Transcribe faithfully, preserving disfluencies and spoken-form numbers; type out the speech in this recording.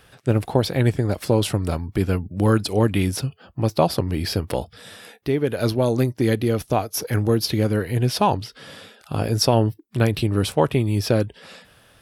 then of course anything that flows from them, be they words or deeds, must also be sinful. David as well linked the idea of thoughts and words together in his Psalms. Uh, in Psalm nineteen, verse fourteen, he said,